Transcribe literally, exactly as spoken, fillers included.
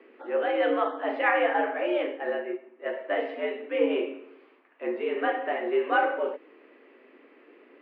يغير نص أشعياء أربعين الذي يستشهد به إنجيل متى إنجيل مرقس